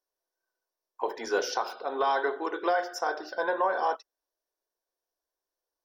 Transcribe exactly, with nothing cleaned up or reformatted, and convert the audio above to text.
Auf dieser Schachtanlage wurde gleichzeitig eine neuartige